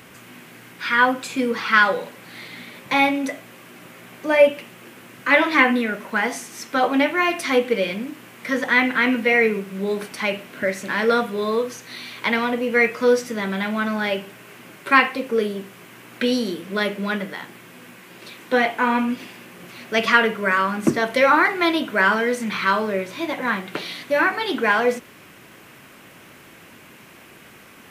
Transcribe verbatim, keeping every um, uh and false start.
How to Howl. And, like, I don't have any requests, but whenever I type it in, because I'm, I'm a very wolf-type person. I love wolves, and I want to be very close to them, and I want to, like, practically be like one of them. But, um, like how to growl and stuff. There aren't many growlers and howlers. Hey, that rhymed. There aren't many growlers